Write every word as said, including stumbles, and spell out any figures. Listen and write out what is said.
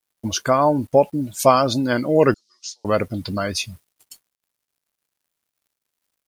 Om skalen, potten, fazen en oare gebrûksfoarwerpen te meitsjen.